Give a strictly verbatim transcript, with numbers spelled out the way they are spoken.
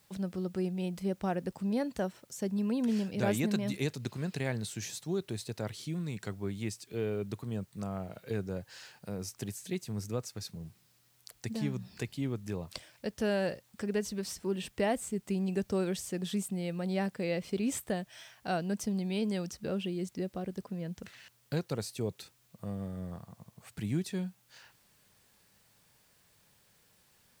Нужно было бы иметь две пары документов с одним именем и да, разными... Да, и этот, этот документ реально существует, то есть это архивный, как бы есть э, документ на Эда э, с тридцать третьим и с двадцать восьмым. Такие, да. вот, такие вот дела. Это когда тебе всего лишь пять, и ты не готовишься к жизни маньяка и афериста, э, но тем не менее у тебя уже есть две пары документов. Это растет э, в приюте.